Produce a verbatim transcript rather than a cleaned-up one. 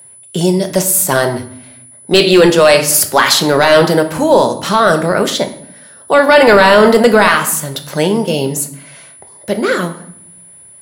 In the sun. Maybe you enjoy splashing around in a pool, pond, or ocean, or running around in the grass and playing games. But now,